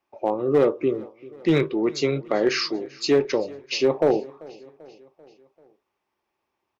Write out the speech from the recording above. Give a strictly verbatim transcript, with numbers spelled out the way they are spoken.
黄热病病毒经白鼠接种之后